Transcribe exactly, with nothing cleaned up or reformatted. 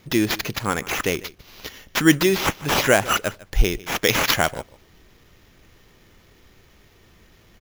reduced ketonic state to reduce the stress of space travel.